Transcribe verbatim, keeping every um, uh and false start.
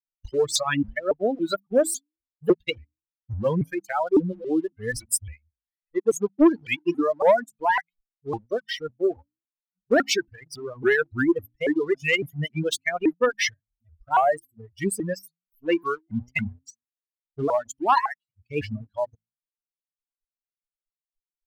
porcine parable is, of course, the pig, a lone fatality in the war that bears its name. It was reportedly either a large black or Berkshire bull. Berkshire pigs are a rare breed of pig originating from the English county of Berkshire, and prized for their juiciness, flavor, and tenderness. The large black, occasionally called